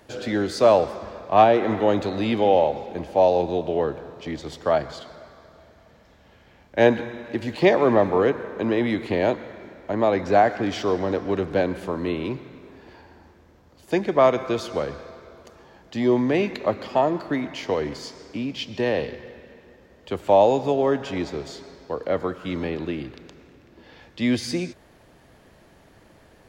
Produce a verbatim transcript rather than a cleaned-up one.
To yourself, I am going to leave all and follow the Lord Jesus Christ. And if you can't remember it, and maybe you can't, I'm not exactly sure when it would have been for me, think about it this way. Do you make a concrete choice each day to follow the Lord Jesus wherever he may lead? Do you seek